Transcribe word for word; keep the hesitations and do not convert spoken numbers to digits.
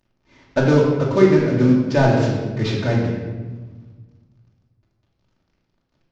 ꯑꯗꯣ ꯑꯩꯈꯣꯏꯅ ꯑꯗꯨꯝ ꯆꯥꯔꯁꯤ, ꯀꯩꯁꯨ ꯀꯥꯏꯗꯦ꯫